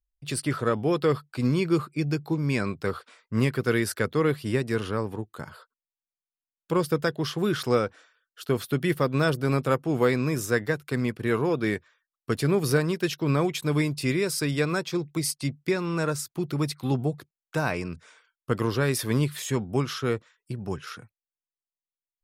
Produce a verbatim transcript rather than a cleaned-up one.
исторических работах, книгах и документах, некоторые из которых я держал в руках. Просто так уж вышло, что, вступив однажды на тропу войны с загадками природы, потянув за ниточку научного интереса, я начал постепенно распутывать клубок тайн, погружаясь в них все больше и больше.